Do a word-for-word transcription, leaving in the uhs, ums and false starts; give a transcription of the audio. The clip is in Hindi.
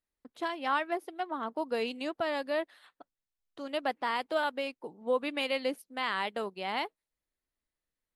अच्छा यार, वैसे मैं वहां को गई नहीं हूँ, पर अगर तूने बताया तो अब एक वो भी मेरे लिस्ट में ऐड हो गया है।